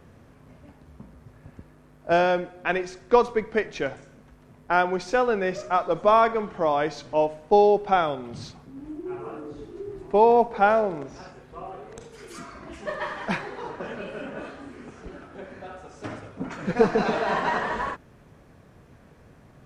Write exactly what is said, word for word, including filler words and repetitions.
Um, and it's God's big picture. And we're selling this at the bargain price of four pounds. Four pounds. That's a setup.